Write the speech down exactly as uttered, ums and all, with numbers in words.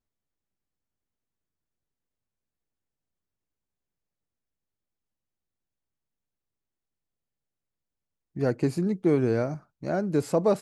Ya kesinlikle öyle ya. Yani de sabah